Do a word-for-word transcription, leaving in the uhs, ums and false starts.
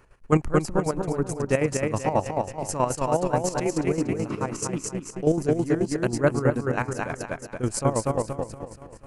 When Percival went towards the dais of the hall, he saw a tall and stately lady in a high seat, old of years and reverend of aspect, though sorrowful.